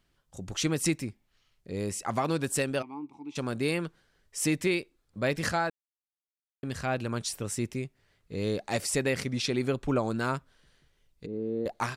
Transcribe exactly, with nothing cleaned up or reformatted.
אנחנו פוגשים את סיטי. עברנו את דצמבר, עברנו את החודש המדהים, סיטי, בית אחד, אחד למנצ'סטר סיטי, ההפסד היחידי של ליברפול העונה,